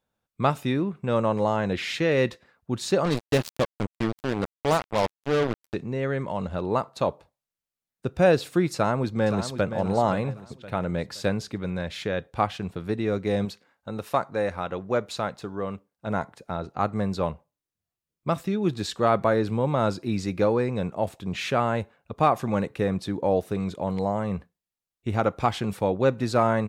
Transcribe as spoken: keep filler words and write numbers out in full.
Matthew, known online as Shade, would sit on his desktop computer in the flat while Thrill would sit near him on her laptop. The pair's free time was mainly spent online, which kind of makes sense given their shared passion for video games and the fact they had a website to run and act as admins on. Matthew was described by his mum as easygoing and often shy, apart from when it came to all things online. He had a passion for web design,